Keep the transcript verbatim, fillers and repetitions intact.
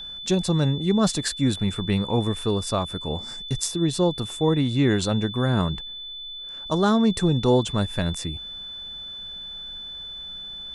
Gentlemen, you must excuse me for being over-philosophical. It's the result of forty years underground. Allow me to indulge my fancy.